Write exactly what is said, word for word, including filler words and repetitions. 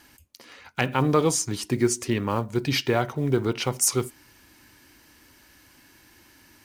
Ein anderes wichtiges Thema wird die Stärkung der Wirtschaftsreform